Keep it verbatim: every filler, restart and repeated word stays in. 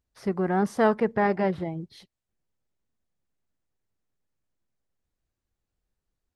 Segurança é o que pega a gente.